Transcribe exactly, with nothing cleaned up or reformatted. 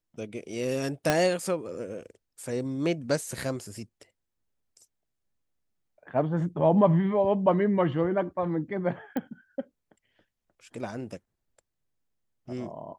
ده ج... يا انت عارف آه، فهمت بس خمسة ستة. خمسه سته هم في اوروبا مين مشهورين اكتر من كده؟ مشكلة عندك. مم. اه